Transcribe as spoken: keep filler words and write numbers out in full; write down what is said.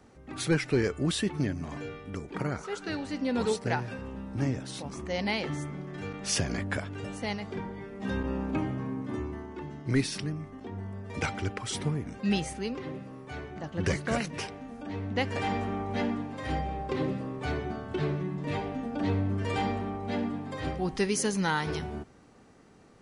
Sve što je usitnjeno do u prah, Sve što je usitnjeno do u prah, nejasno. Postaje nejasno. Seneka. Seneka. Mislim, dakle postojim. Mislim, dakle postojim. Dekart. Dekart. Putevi saznanja.